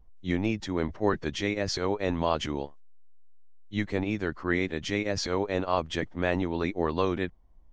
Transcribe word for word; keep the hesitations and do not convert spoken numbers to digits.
you need to import the JSON module. You can either create a JSON object manually or load it